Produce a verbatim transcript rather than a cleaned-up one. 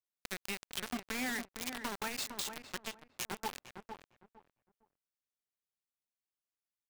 Your marriage, your relationship,